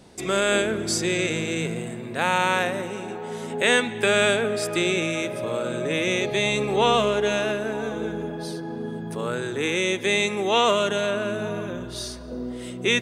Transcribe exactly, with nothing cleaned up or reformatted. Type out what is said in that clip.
Mercy, and I am thirsty for living waters, for living waters.